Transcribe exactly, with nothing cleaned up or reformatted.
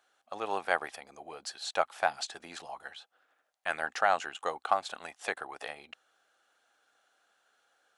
A little of everything in the woods is stuck fast to these loggers, and their trousers grow constantly thicker with age.